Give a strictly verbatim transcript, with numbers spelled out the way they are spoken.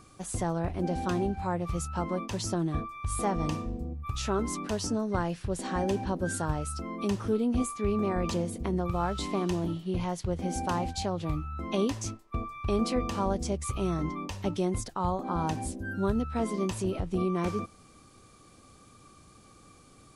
bestseller and defining part of his public persona. seven. Trump's personal life was highly publicized, including his three marriages and the large family he has with his five children. eight. Entered politics and, against all odds, won the presidency of the United States.